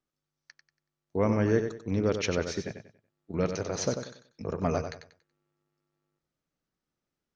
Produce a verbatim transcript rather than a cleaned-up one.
Poemaiek unibertsalak ziren, ulerterrazak, normalak.